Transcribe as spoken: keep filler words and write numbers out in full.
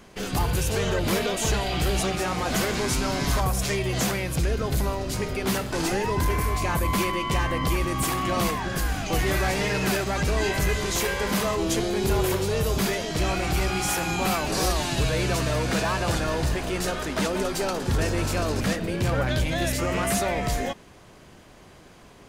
Off the spindle, riddle shown, drizzling down my dribbles known, cross-faded, transmittal flown, picking up a little bit. Gotta get it, gotta get it to go. Well, here I am, there I go, flipping shit to flow, tripping off a little bit, gonna give me some more. Well, they don't know, but I don't know, picking up the yo-yo-yo, let it go, let me know, I can't just feel my soul.